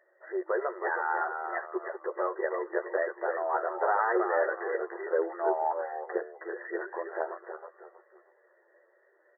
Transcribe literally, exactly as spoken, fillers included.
Sì, quella mi ha, mi ha stupito proprio, si aspettano Adam Driver, che è uno che, che si racconta